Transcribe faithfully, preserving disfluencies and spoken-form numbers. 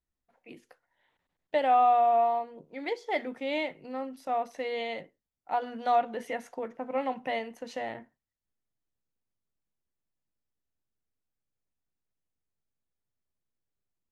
capisco. Però invece Luché non so se al nord si ascolta, però non penso, cioè.